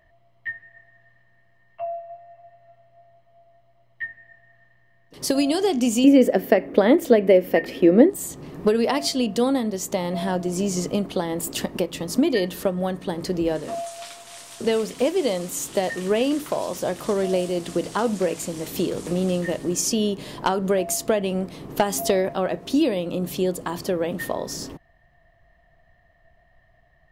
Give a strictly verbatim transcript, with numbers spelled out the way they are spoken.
So we know that diseases affect plants like they affect humans, but we actually don't understand how diseases in plants tra- get transmitted from one plant to the other. There was evidence that rainfalls are correlated with outbreaks in the field, meaning that we see outbreaks spreading faster or appearing in fields after rainfalls.